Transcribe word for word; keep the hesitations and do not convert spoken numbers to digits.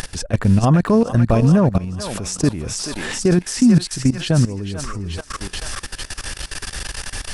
is economical and by no means fastidious, yet it seems to be generally approved.